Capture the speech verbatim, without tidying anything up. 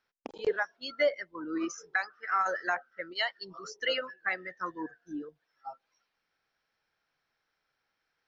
Ĝi rapide evoluis danke al la kemia industrio kaj metalurgio.